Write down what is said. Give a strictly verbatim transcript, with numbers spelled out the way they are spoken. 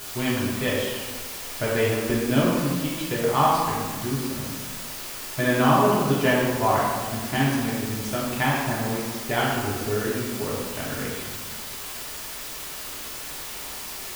swim and fish, but they have been known to teach their offspring to do so. And a knowledge of the gentle bark has been transmitted in some cat families down to the third and fourth generation.